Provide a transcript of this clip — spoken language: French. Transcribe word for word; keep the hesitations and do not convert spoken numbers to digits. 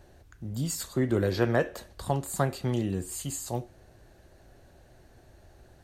dix rue de la Jamette, trente-cinq mille six cents